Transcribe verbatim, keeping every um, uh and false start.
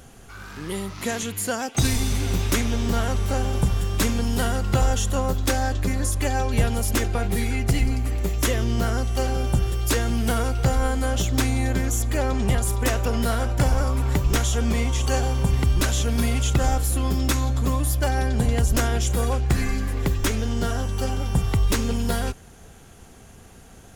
Мне кажется, ты именно та, именно та, что так искал я. Нас не победит темнота, темнота. Наш мир из камня спрятана там. Наша мечта, наша мечта в сундук хрустальный. Я знаю, что ты именно та, именно